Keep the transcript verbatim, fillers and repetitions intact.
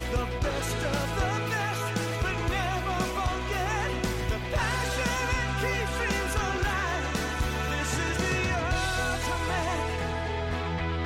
The best of the best, but never forget the passion that keeps dreams alive. This is the ultimate.